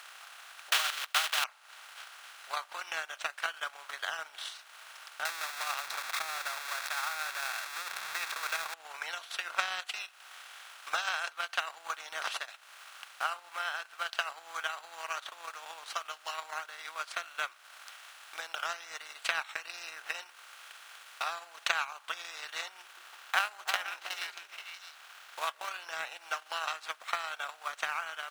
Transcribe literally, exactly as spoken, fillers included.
والقدر. وكنا نتكلم بالأمس أن الله سبحانه وتعالى نثبت له من الصفات ما أثبته لنفسه أو ما أثبته له رسوله صلى الله عليه وسلم من غير تحريف أو تعطيل أو تمثيل. وقلنا إن الله سبحانه وتعالى